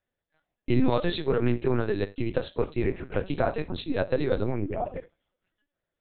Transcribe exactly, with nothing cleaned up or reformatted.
Il nuoto è sicuramente una delle attività sportive più praticate e consigliate a livello mondiale.